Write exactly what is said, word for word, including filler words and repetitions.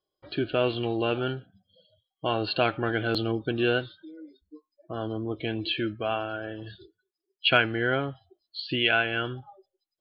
two thousand eleven. Uh, the stock market hasn't opened yet. Um, I'm looking to buy Chimera, C I M.